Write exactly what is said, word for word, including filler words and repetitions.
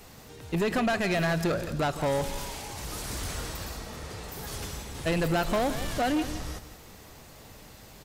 If they come back again, I have to black hole. Stay in the black hole, buddy.